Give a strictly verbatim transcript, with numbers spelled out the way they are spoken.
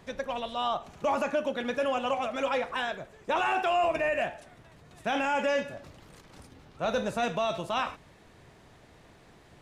اتكلوا على الله، روحوا ذاكركم كلمتين ولا روحوا اعملوا اي حاجه. يلا انت قوم من هنا. استنى هادي انت. ده ابن سايب باطو صح؟